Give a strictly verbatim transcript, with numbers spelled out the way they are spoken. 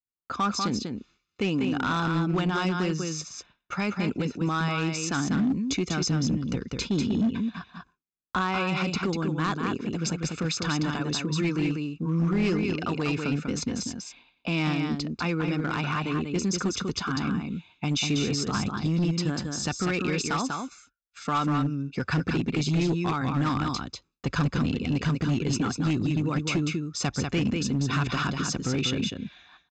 constant, constant thing. thing. Um, um, when, when I was, was pregnant, pregnant with, with my son, son two thousand thirteen, I, I had to had go, to go on mat leave. leave. It was like, like the first time that I was really, really, really away from business. business. And, and I remember I had a business coach at the time, and she, and she was like, like, you need to, to separate yourself, yourself from, from your company, company because, because you are not the company, the company and the company, and the company is not you. You are two separate things, and you have to have the separation.